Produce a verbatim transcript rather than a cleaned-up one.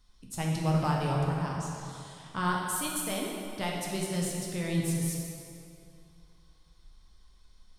It's saying, do you want to buy the Opera House? Uh, since then, David's business experiences